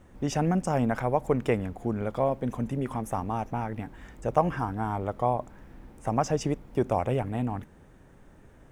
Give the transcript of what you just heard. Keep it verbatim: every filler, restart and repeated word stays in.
ดิฉันมั่นใจนะคะว่าคนเก่งอย่างคุณแล้วก็เป็นคนที่มีความสามารถมากเนี่ยจะต้องหางานแล้วก็สามารถใช้ชีวิตอยู่ต่อได้อย่างแน่นอน